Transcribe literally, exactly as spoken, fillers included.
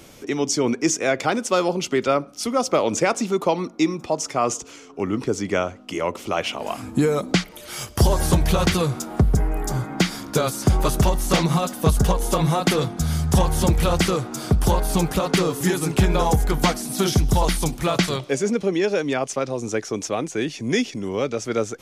Emotionen ist er keine zwei Wochen später zu Gast bei uns. Herzlich willkommen im Podcast Olympiasieger Georg Fleischhauer. Yeah, Protz und Platte. Das, was Potsdam hat, was Potsdam hatte. Protz und Platte, Protz und Platte. Wir sind Kinder aufgewachsen zwischen Protz und Platte. Es ist eine Premiere im Jahr zweitausendsechsundzwanzig. Nicht nur, dass wir das